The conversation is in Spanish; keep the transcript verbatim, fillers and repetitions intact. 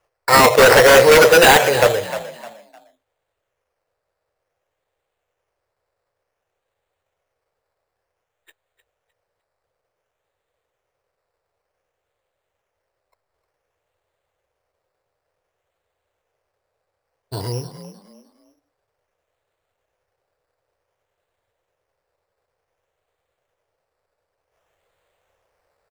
Ah, ok, o sea que es una cuestión de hacking también. Ujú.